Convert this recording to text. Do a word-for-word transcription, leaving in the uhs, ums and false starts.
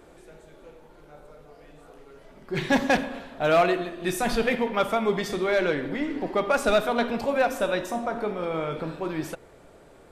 Alors, les, les cinq secrets pour que ma femme obéisse au doigt et à l'œil. Oui, pourquoi pas, ça va faire de la controverse, ça va être sympa comme, euh, comme produit. Ça.